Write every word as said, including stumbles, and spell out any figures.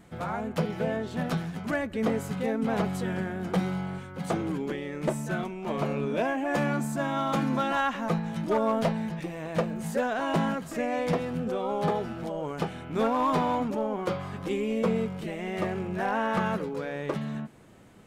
Violent conversion, breaking this again my turn to win some or learn some, but I won't hesitate no more, no more. It cannot wait.